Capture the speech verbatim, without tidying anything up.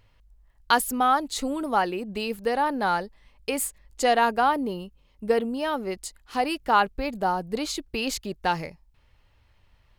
ਅਸਮਾਨ ਛੂਹਣ ਵਾਲੇ ਦੇਵਦਰਾਂ ਨਾਲ ਇਸ ਚਰਾਗਾਹ ਨੇ ਗਰਮੀਆਂ ਵਿੱਚ ਹਰੇ ਕਾਰਪੇਟ ਦਾ ਦ੍ਰਿਸ਼ ਪੇਸ਼ ਕੀਤਾ ਹੈ।